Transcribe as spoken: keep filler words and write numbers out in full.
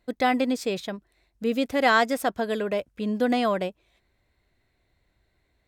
നൂറ്റാണ്ടിന് ശേഷം വിവിധ രാജസഭകളുടെ പിന്തുണയോടെ